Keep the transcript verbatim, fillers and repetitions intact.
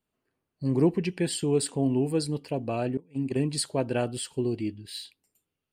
Um grupo de pessoas com luvas no trabalho em grandes quadrados coloridos.